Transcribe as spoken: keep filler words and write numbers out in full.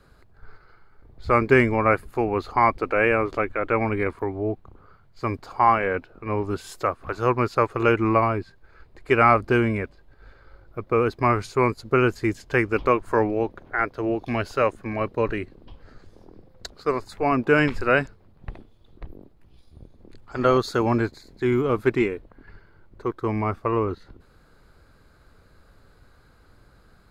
So I'm doing what I thought was hard today. I was like, I don't want to go for a walk, so I'm tired and all this stuff. I told myself a load of lies to get out of doing it. But it's my responsibility to take the dog for a walk and to walk myself in my body. So that's what I'm doing today. And I also wanted to do a video, talk to all my followers.